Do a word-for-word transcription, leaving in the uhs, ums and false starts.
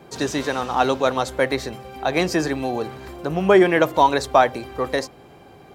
Decision on Alok Verma's petition against his removal, the Mumbai unit of Congress party protests